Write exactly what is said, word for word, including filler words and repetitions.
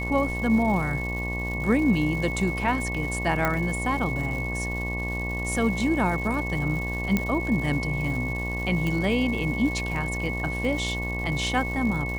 Quoth the Moor, "Bring me the two caskets that are in the saddlebags." So Judar brought them and opened them to him, and he laid in each casket a fish and shut them up.